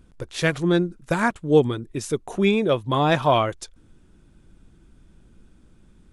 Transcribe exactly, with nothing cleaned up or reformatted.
But gentlemen, that woman is the queen of my heart.